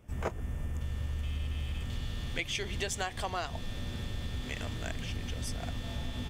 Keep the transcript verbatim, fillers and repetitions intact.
Make sure he does not come out. I mean, I'm actually just that.